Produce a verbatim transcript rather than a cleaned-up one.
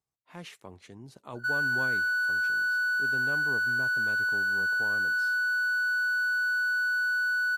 Hash functions are one-way functions with a number of mathematical requirements.